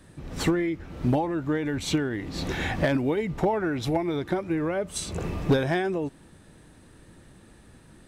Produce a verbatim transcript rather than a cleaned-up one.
three Motor Grader series. And Wade Porter is one of the company reps that handles